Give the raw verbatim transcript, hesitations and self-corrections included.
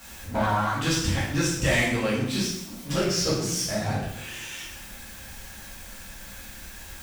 just, just dangling, just like so sad.